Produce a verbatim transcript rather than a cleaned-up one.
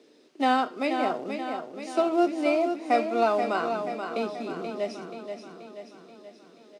Na, mae'n iawn. Sylwodd neb heblaw mam ei hun nes